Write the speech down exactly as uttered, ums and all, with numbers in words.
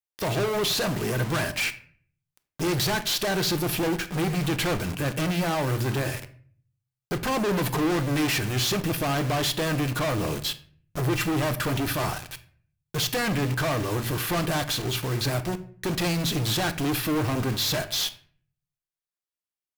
The whole assembly at a branch. The exact status of the float may be determined at any hour of the day. The problem of coordination is simplified by standard carloads, of which we have twenty-five. The standard carload for front axles, for example, contains exactly four hundred sets.